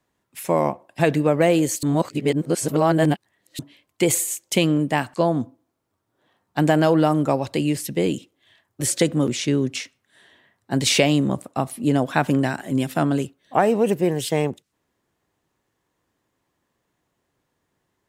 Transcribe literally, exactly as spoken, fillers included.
for how do I raise this thing that gum, and they're no longer what they used to be. The stigma was huge, and the shame of, of you know, having that in your family. I would have been ashamed.